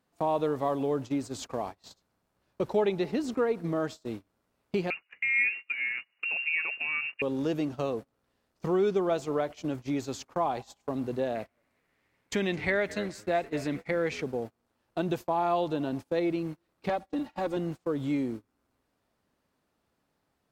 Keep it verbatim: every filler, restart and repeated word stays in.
Father of our Lord Jesus Christ. According to His great mercy, He has a living hope through the resurrection of Jesus Christ from the dead, to an inheritance that is imperishable, undefiled and unfading, kept in heaven for you,